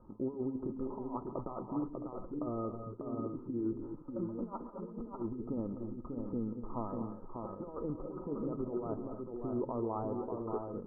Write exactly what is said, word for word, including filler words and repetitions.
where we could talk about these about uh, issues and not we can we can time time are important nevertheless to our lives.